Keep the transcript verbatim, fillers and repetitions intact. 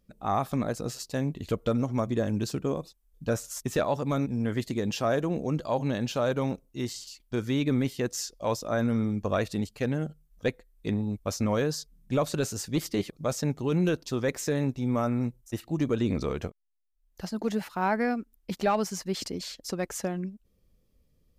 Aachen als Assistent, ich glaube dann nochmal wieder in Düsseldorf. Das ist ja auch immer eine wichtige Entscheidung und auch eine Entscheidung, ich bewege mich jetzt aus einem Bereich, den ich kenne, weg in was Neues. Glaubst du, das ist wichtig? Was sind Gründe zu wechseln, die man sich gut überlegen sollte? Das ist eine gute Frage. Ich glaube, es ist wichtig zu wechseln.